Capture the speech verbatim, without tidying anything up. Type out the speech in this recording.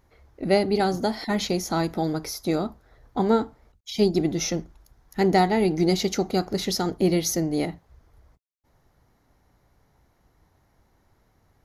Ve biraz da her şeye sahip olmak istiyor. Ama şey gibi düşün. Hani derler ya güneşe çok yaklaşırsan erirsin diye.